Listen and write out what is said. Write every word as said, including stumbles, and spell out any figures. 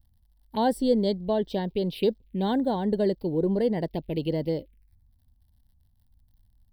ஆசிய netball championship நான்கு ஆண்டுகளுக்கு ஒருமுறை நடத்தப்படுகிறது.